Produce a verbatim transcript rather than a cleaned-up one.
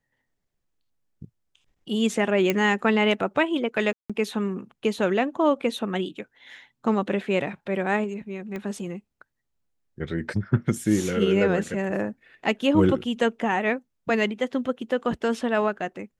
Y se rellena con la arepa, pues, y le colocan queso, queso blanco o queso amarillo, como prefieras. Pero, ay, Dios mío, me fascina. Qué rico. Sí, la verdad, Sí, el aguacate. demasiado. Aquí es O un el- poquito caro. Bueno, ahorita está un poquito costoso el aguacate.